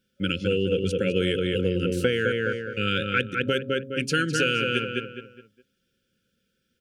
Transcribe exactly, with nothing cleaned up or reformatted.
I'm in a hole that was probably a little unfair. Uh, I, but, but in terms of...